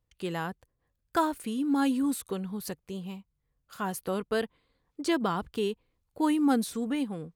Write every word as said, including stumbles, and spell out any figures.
مشکلات کافی مایوس کن ہو سکتی ہیں، خاص طور پر جب آپ کے کوئی منصوبے ہوں۔